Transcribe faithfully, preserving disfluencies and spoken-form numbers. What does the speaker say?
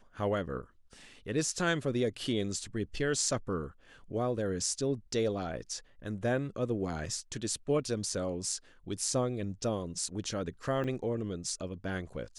however. It is time for the Achaeans to prepare supper while there is still daylight, and then otherwise to disport themselves with song and dance, which are the crowning ornaments of a banquet.